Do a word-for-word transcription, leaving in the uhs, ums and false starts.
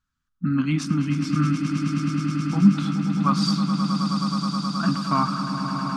ein riesen, riesen Punkt, was einfach